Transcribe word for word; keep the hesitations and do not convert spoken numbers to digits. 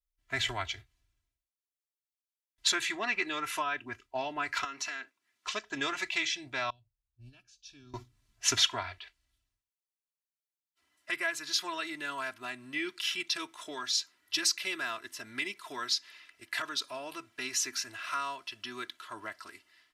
Thanks for watching. So if you want to get notified with all my content, click the notification bell next to subscribed. Hey guys, I just want to let you know I have my new keto course just came out. It's a mini course. It covers all the basics and how to do it correctly.